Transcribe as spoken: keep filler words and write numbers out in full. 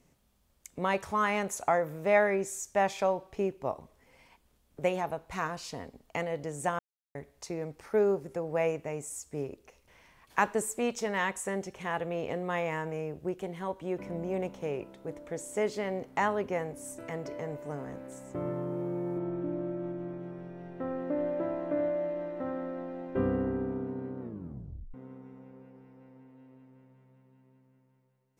My clients are very special people. They have a passion and a desire to improve the way they speak. At the Speech and Accent Academy in Miami, we can help you communicate with precision, elegance, and influence.